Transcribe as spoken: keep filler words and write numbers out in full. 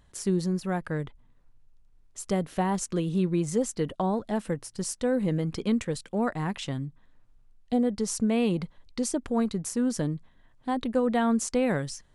Susan's record. Steadfastly he resisted all efforts to stir him into interest or action, and a dismayed, disappointed Susan had to go downstairs